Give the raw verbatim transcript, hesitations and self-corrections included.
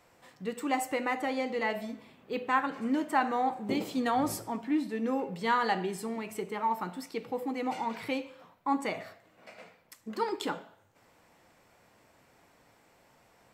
de tout l'aspect matériel de la vie et parle notamment des finances, en plus de nos biens, la maison, et cetera. Enfin, tout ce qui est profondément ancré en terre. Donc,